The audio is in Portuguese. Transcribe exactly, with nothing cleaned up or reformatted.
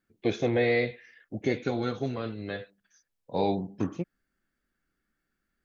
Depois também é o que é que é o erro humano, né? Ou porque